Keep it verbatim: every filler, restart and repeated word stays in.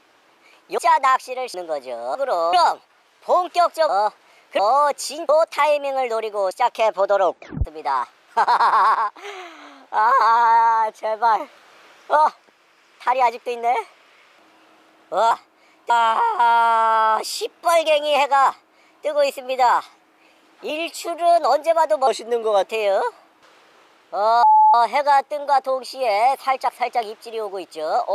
여자 낚시를 하는 거죠. 그럼 본격적으로 어, 진도 타이밍을 노리고 시작해 보도록 하겠습니다. 아, 제발. 어, 탈이 아직도 있네. 어, 아, 시뻘갱이 해가 뜨고 있습니다. 일출은 언제 봐도 멋있는 것 같아요. 어, 해가 뜬과 동시에 살짝 살짝 입질이 오고 있죠.